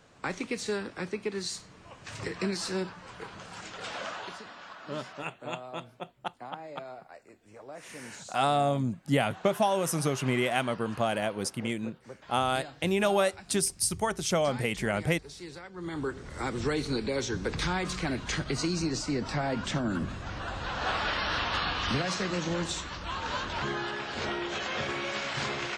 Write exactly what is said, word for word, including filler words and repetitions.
I think it's a. I think it is, and it's a. It's a um, I, uh, I, the elections. Um. Yeah, but follow us on social media at MyBourbonPod, at Whiskey Mutant. Uh, and you know what? Just support the show on Patreon. Pa- see, as I remember, I was raised in the desert, but tides kind of. Tur- it's easy to see a tide turn. Did I say those words?